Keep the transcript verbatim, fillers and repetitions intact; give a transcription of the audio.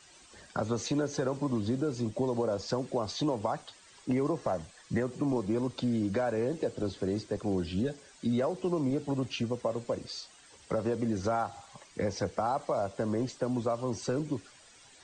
As vacinas serão produzidas em colaboração com a Sinovac e Eurofarm, dentro do modelo que garante a transferência de tecnologia e autonomia produtiva para o país. Para viabilizar essa etapa, também estamos avançando